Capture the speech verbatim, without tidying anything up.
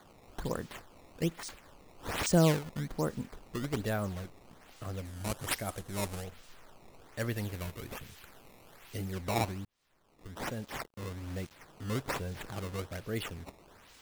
toward. It's so important. But even down, like, on the microscopic level, everything's vibration. And your body will sense or make, make sense out of those vibrations.